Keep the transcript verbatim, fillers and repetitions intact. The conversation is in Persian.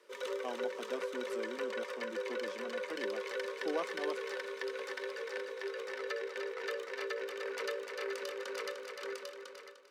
او مقدسو ځایونو د خوندیتوب ژمنه کړې وه. خو وخت نه وخت